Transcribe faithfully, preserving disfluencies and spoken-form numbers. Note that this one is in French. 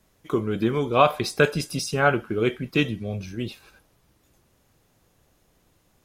comme le démographe et statisticien le plus réputé du monde juif.